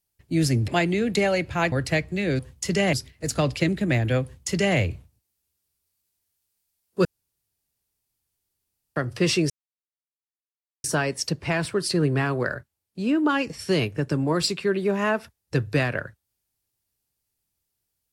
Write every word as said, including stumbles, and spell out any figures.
using my new daily pod or tech news today. It's called Kim Komando Today. From phishing sites to password stealing malware, you might think that the more security you have, the better.